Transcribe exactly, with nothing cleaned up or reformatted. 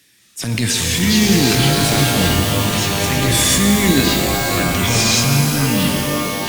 Sein Gefühl, sein Gefühl.